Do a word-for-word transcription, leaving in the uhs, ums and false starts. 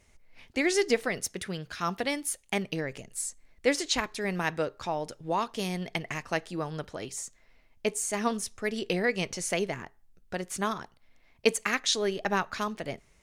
There's a difference between confidence and arrogance. There's a chapter in my book called Walk In and Act Like You Own the Place. It sounds pretty arrogant to say that, but it's not. It's actually about confidence.